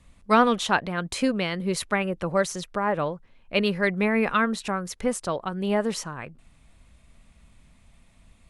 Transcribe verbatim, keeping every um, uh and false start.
Ronald shot down two men who sprang at the horse's bridle, and he heard Mary Armstrong's pistol on the other side.